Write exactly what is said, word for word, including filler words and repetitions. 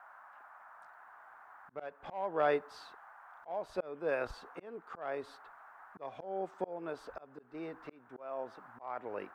But Paul writes also this, in Christ, the whole fullness of the deity dwells bodily.